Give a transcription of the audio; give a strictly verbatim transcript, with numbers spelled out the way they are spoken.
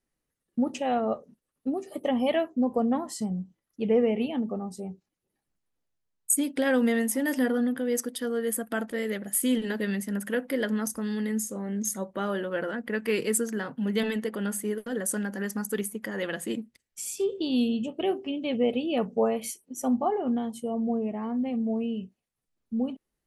Mucha- muchos extranjeros no conocen y deberían conocer. Sí, claro, me mencionas, la verdad nunca había escuchado de esa parte de Brasil, ¿no? Que mencionas. Creo que las más comunes son Sao Paulo, ¿verdad? Creo que eso es la mundialmente conocido, la zona tal vez más turística de Brasil. Sí, yo creo que debería, pues São Paulo es una ciudad muy grande, muy, muy